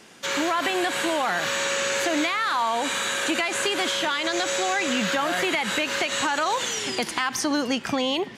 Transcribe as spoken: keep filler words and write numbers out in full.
Scrubbing the floor. So now, do you guys see the shine on the floor? You don't see that big, thick puddle. It's absolutely clean.